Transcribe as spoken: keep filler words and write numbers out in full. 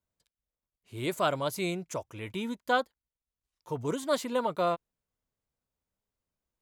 हे फार्मासींत चॉकलेटीय विकतात? खबरूच नाशिल्लें म्हाका.